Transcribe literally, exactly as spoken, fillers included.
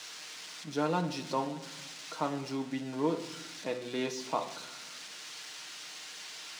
Jalan Jitong Kang Choo Bin Road and Leith Park